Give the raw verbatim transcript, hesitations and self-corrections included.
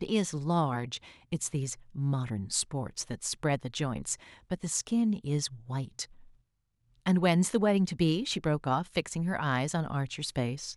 is large. It's these modern sports that spread the joints, but the skin is white. "And when's the wedding to be?" she broke off, fixing her eyes on Archer's face.